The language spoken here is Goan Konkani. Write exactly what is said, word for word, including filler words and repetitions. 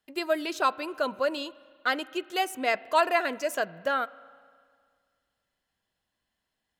किती व्हडली शॉपिंग कंपनी आनी कितले स्मॅप कॉल रे हांचे सद्दां.